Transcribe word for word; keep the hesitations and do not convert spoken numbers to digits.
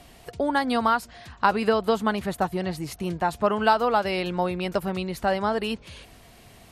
Un año más ha habido dos manifestaciones distintas. Por un lado, la del Movimiento Feminista de Madrid